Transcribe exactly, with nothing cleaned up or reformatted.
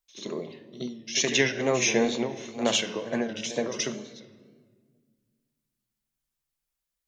strój i przedzierzgnął się znów w naszego energicznego przywódcę.